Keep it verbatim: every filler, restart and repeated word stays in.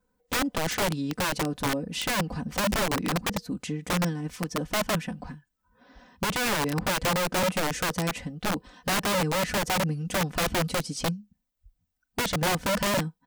单独设立一个叫做善款分配委员会的组织，专门来负责发放善款。而这个委员会它会根据受灾程度来给每位受灾的民众发放救济金。为什么要分开呢？